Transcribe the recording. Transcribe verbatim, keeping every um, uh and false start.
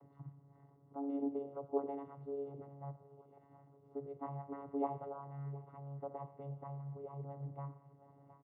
ตรงนี้จริงๆรบกวนเลยนะครับที่มันแบบสุดวิสัยมากๆผู้ใหญ่ก็รอนานและทางนี้ก็แบบเกรงใจทางผู้ใหญ่ด้วยเหมือนกัน